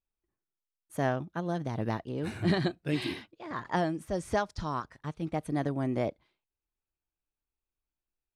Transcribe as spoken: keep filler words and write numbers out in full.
So I love that about you. Thank you. Yeah. Um, so self-talk, I think that's another one that